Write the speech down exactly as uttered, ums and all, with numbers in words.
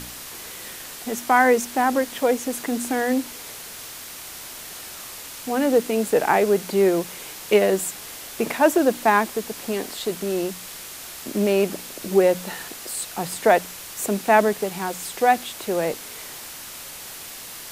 As far as fabric choice is concerned, one of the things that I would do is, because of the fact that the pants should be made with a stretch, some fabric that has stretch to it,